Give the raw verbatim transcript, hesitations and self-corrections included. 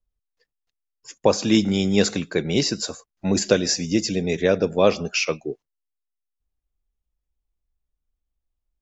В последние несколько месяцев мы стали свидетелями ряда важных шагов.